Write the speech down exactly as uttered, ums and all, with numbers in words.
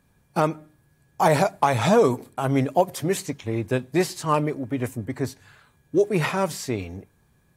Um, I, ho I hope, I mean, optimistically, that this time it will be different, because what we have seen